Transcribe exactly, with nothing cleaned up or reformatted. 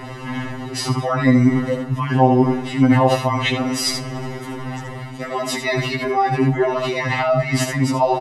supporting vital human health functions. And once again, keep in mind that we're looking at how these things all